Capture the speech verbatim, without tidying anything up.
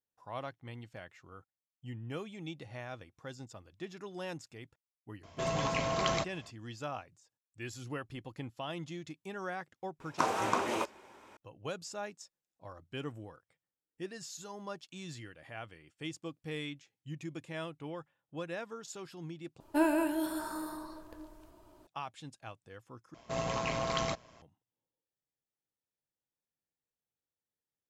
product manufacturer, you know you need to have a presence on the digital landscape where your business or identity resides. This is where people can find you to interact or purchase products. But websites are a bit of work. It is so much easier to have a Facebook page, YouTube account, or whatever social media platform options out there for creating.